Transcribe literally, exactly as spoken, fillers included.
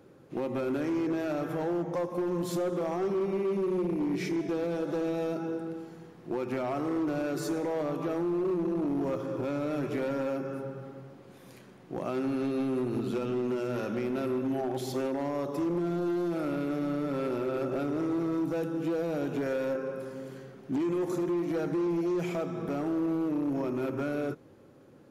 وبنينا فوقكم سبعا شدادا وجعلنا سراجا وهاجا وأنزلنا من المعصرات ماء ثجاجا لنخرج به حبا ونباتا